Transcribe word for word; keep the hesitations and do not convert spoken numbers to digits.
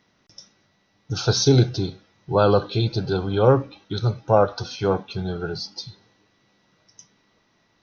The facility, while located at York, is not part of York University.